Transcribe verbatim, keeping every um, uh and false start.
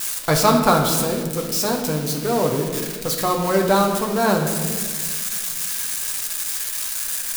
I sometimes think that Santa instability has come way down from then.